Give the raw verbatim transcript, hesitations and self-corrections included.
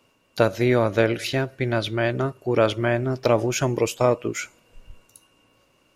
Τα δυο αδέλφια, πεινασμένα, κουρασμένα, τραβούσαν μπροστά τους